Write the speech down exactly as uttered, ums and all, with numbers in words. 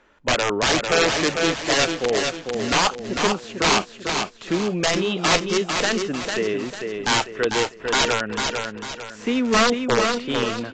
But a writer should be careful not to construct too many of his sentences after this pattern. See Row fourteen.